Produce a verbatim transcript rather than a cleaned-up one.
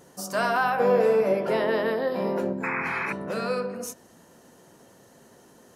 Start again.